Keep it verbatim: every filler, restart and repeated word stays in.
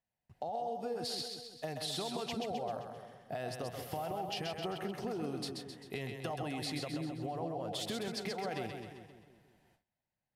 All this and so much more as the final chapter concludes in W C W one oh one. Students, get ready.